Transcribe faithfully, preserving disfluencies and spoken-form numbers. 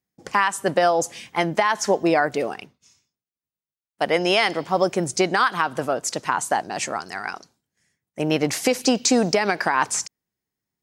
pass the bills, and that's what we are doing. But in the end, Republicans did not have the votes to pass that measure on their own. They needed fifty-two Democrats